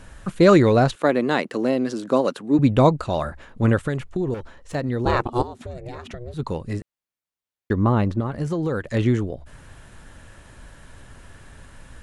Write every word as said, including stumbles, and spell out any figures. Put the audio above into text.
Her failure last Friday night to land Missus Gullett's ruby dog collar when her French poodle sat in your lap all through the Astro musical is your mind not as alert as usual.